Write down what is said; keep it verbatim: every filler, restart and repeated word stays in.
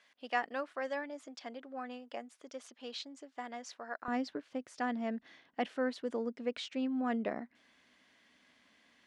He got no further in his intended warning against the dissipations of Venice, for her eyes were fixed on him, at first with a look of extreme wonder,